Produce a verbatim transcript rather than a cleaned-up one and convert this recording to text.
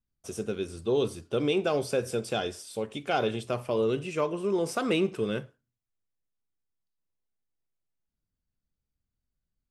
sessenta vezes doze também dá uns setecentos reais. Só que, cara, a gente tá falando de jogos no lançamento, né?